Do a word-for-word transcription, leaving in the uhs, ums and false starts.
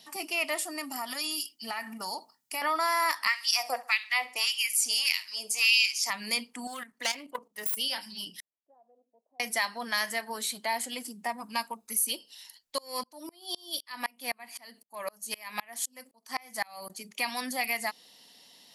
থেকে এটা শুনে ভালোই লাগলো, কেননা আমি এখন পার্টনার পেয়ে গেছি। আমি যে সামনে ট্যুর প্ল্যান করতেছি, আমি কোথায় যাব না যাব সেটা আসলে চিন্তা ভাবনা করতেছি। তো তুমি আমাকে আবার হেল্প করো যে আমার আসলে কোথায় যাওয়া উচিত, কেমন জায়গায় যাওয়া